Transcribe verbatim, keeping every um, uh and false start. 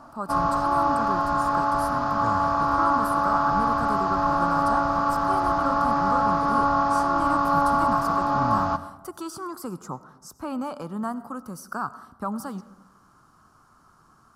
퍼진 천연들을 들 수가 있겠습니다. 네. 콜럼버스가 아메리카 대륙을 발견하자 스페인을 비롯한 유럽인들이 신대륙 개척에 나서게 됩니다. 특히 십육 세기 초 스페인의 에르난 코르테스가 병사 육